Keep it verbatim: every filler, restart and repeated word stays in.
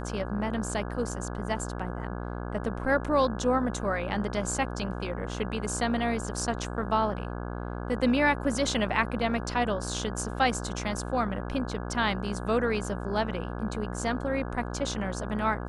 of metempsychosis possessed by them, that the purple dormitory and the dissecting theater should be the seminaries of such frivolity, that the mere acquisition of academic titles should suffice to transform in a pinch of time these votaries of levity into exemplary practitioners of an art